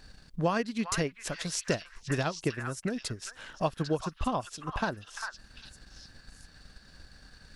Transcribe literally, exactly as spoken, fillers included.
Why did you take such a step without giving us notice, after what had passed at the palace?